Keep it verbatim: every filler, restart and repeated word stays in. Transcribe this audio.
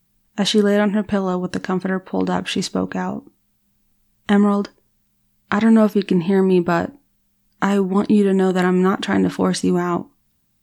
As she laid on her pillow with the comforter pulled up, she spoke out. "Emerald, I don't know if you can hear me, but I want you to know that I'm not trying to force you out.